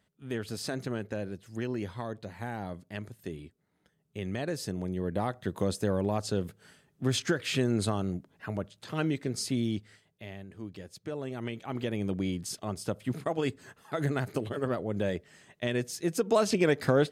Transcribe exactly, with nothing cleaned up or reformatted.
there's a sentiment that it's really hard to have empathy in medicine when you're a doctor because there are lots of restrictions on how much time you can see and who gets billing. I mean, I'm getting in the weeds on stuff you probably are going to have to learn about one day. And it's it's a blessing and a curse.